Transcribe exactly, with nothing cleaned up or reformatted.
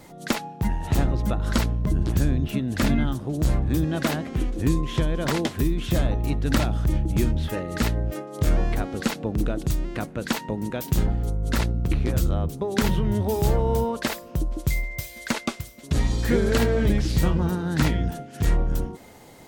Herresbach, Hühnchen, Hühnerhof, Hühnerberg, Hühnscheiderhof, Hüscheid, Ittenbach, Jungsfeld, Kappes Bungert, Kappes Bungert, Keller Bosenrot, Königshammerhain.